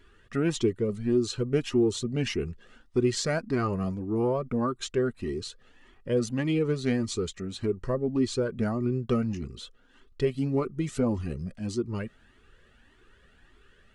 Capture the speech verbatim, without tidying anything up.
Characteristic of his habitual submission that he sat down on the raw, dark staircase, as many of his ancestors had probably sat down in dungeons, taking what befell him as it might.